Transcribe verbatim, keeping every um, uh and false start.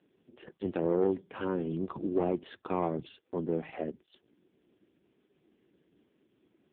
and are all tying white scarves on their heads.